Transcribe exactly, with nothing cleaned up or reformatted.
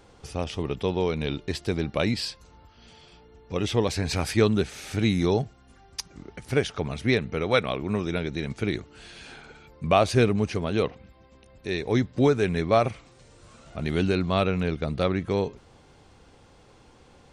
sobre todo en el este del país. Por eso la sensación de frío, fresco más bien, pero bueno, algunos dirán que tienen frío, va a ser mucho mayor. Eh, hoy puede nevar a nivel del mar en el Cantábrico